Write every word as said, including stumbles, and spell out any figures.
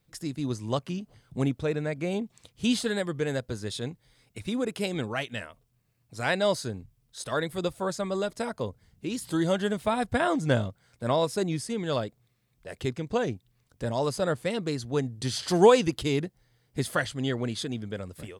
If he was lucky when he played in that game, he should have never been in that position. If he would have came in right now, Zion Nelson, starting for the first time at left tackle, he's three hundred five pounds now. Then all of a sudden you see him and you're like, that kid can play. Then all of a sudden our fan base wouldn't destroy the kid his freshman year when he shouldn't even been on the field.